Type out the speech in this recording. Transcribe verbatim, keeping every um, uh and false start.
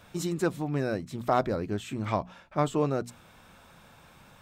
金星这方面呢已经发表了一个讯号，他说呢